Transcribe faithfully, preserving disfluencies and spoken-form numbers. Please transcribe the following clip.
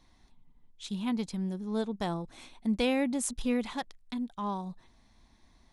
She handed him the little bell, and there disappeared hut and all.